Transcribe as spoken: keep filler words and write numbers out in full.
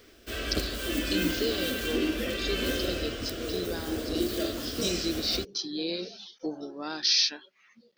inzego z'ubutegetsi bw'ibanze ntizibifitiye ububasha